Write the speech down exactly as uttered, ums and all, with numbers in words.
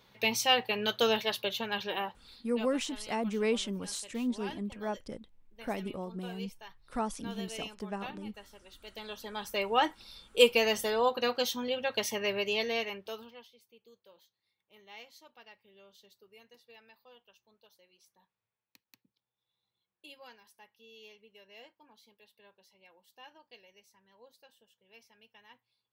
Pensar que no todas las personas la, Your worship's adoration was strangely interrupted, cried the old man, crossing himself devoutly. Se respeten los demás da igual, y que desde luego creo que es un libro que se debería leer en todos los institutos, en la ESO, para que los estudiantes vean mejor otros puntos de vista. Y bueno, hasta aquí el vídeo de hoy. Como siempre, espero que os haya gustado, que le deis a me gusta, os suscribáis a mi canal